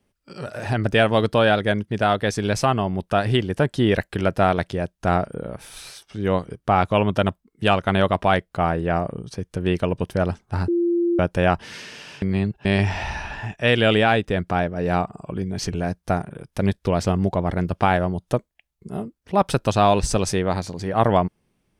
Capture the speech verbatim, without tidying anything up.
en mä tiedä, voiko ton jälkeen nyt mitään oikein sille sanoa, mutta hillitön kiire kyllä täälläkin, että jo pää kolmantena jalkana joka paikkaan ja sitten viikonloput vielä vähän työtä ja niin, niin eilen oli äitienpäivä ja olin silleen, että, että nyt tulee sellainen mukava rento päivä, mutta no, lapset osaa olla sellaisia vähän sellaisia arvaamattomia